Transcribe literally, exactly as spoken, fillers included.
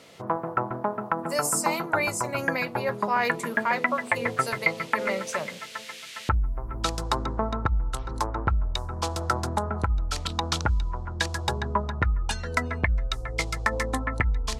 This same reasoning may be applied to hypercubes of any dimension.